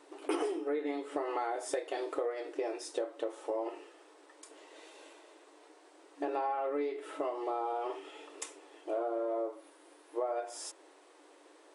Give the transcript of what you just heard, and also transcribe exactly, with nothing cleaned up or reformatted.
Reading from uh, Second Corinthians chapter four, and I'll read from uh, uh, verse